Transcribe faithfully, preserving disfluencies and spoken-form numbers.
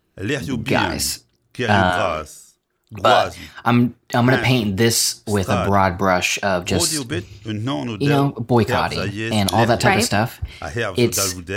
guys, uh, but I'm I'm going to paint this with a broad brush of just, you know, boycotting and all that type right. of stuff. It's